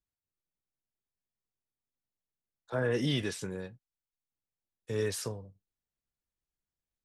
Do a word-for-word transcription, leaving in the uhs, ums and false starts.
はい、いいですね。えー、そう。